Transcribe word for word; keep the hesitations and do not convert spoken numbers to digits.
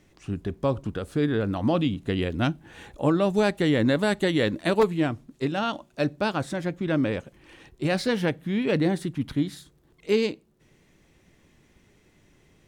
Ce n'était pas tout à fait la Normandie, Cayenne. Hein. On l'envoie à Cayenne, elle va à Cayenne, elle revient. Et là, elle part à Saint-Jacques-la-Mer. Et à Saint-Jacques, elle est institutrice. Et